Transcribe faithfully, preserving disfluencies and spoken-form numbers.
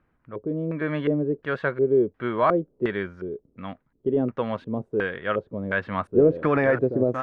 ろくにん組ゲーム実況者グループワイテルズのキリアンと申します。よろしくお願いします。よろしくお願いいたします。